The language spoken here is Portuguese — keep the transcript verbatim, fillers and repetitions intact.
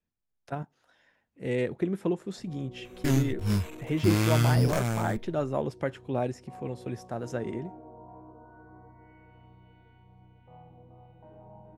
Tá. Eh, o que ele me falou foi o seguinte, que ele rejeitou a maior parte das aulas particulares que foram solicitadas a ele.